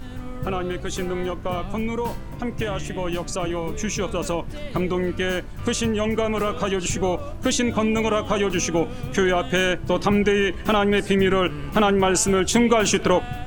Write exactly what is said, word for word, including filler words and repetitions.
하나님의 크신 능력과 권능으로 함께 하시고 역사하여 주시옵소서. 감독님께 크신 영감을 허락하여 주시고 크신 권능을 허락하여 주시고 교회 앞에 또 담대히 하나님의 비밀을 하나님 말씀을 증거할 수 있도록